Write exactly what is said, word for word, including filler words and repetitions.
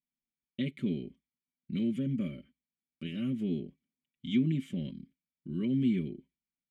Echo, November, Bravo, Uniform, Romeo,